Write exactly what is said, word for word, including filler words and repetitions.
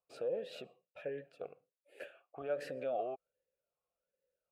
십팔 절 구약성경